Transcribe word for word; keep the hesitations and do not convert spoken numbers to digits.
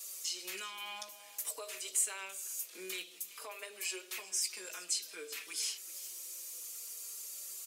Je dis non, pourquoi vous dites ça? Mais quand même, je pense que un petit peu, oui.